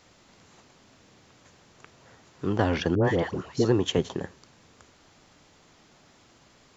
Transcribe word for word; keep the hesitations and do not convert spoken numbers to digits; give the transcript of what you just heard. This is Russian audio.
Да, жена рядом, все замечательно.